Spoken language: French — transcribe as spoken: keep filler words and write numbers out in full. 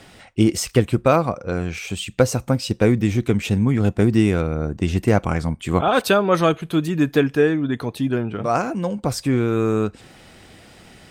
Et c'est quelque part, euh, je suis pas certain que s'il n'y a pas eu des jeux comme Shenmue, il y aurait pas eu des, euh, des G T A par exemple, tu vois. Ah tiens, moi j'aurais plutôt dit des Telltale ou des Quantic Dream, tu vois. Bah non, parce que